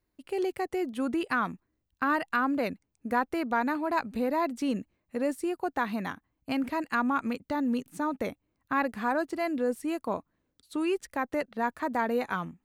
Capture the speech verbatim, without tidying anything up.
ᱨᱤᱠᱟᱹ ᱞᱮᱠᱟᱛᱮ, ᱡᱩᱫᱤ ᱟᱢ ᱟᱨ ᱟᱢᱨᱮᱱ ᱜᱟᱛᱮ ᱵᱟᱱᱟᱦᱚᱲᱟᱜ ᱵᱷᱮᱨᱟᱨ ᱡᱤᱱ ᱨᱟᱹᱥᱤᱭᱟᱹ ᱠᱚ ᱛᱟᱦᱮᱸᱱᱟ, ᱮᱱᱠᱷᱟᱱ ᱟᱢᱟᱜ ᱢᱤᱫᱴᱟᱝ ᱢᱤᱫᱥᱟᱣᱛᱮ ᱟᱨ ᱜᱷᱟᱨᱚᱸᱡᱽ ᱨᱮᱱ ᱨᱟᱹᱥᱤᱭᱟᱹ ᱠᱚ ᱥᱩᱭᱤᱪ ᱠᱟᱛᱮᱫ ᱨᱟᱠᱷᱟ ᱫᱟᱲᱮᱭᱟᱜ ᱟᱢ ᱾